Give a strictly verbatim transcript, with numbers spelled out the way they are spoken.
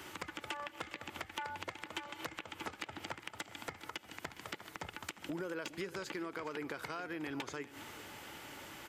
Una de las piezas que no acaba de encajar en el mosaico